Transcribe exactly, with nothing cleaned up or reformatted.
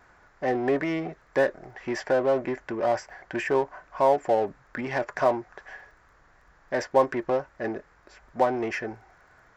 And maybe that his farewell gift to us to show how far we have come as one people and one nation.